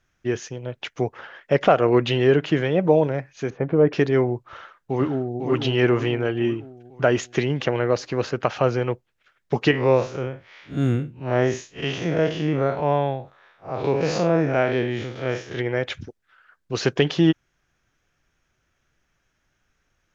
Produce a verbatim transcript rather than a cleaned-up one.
E assim, né? Tipo, é claro, o dinheiro que vem é bom, né? Você sempre vai querer o, o, o, o dinheiro vindo ali da stream, que é um negócio que você tá fazendo porque gosta, né? Uhum. Mas incentiva com a profissionalidade da stream, né? Tipo, você tem que